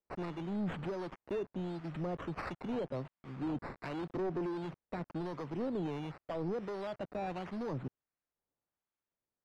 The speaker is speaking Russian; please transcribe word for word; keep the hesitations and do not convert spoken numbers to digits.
смогли сделать копии ведьмачьих секретов, ведь они пробыли у них так много времени, и вполне была такая возможность.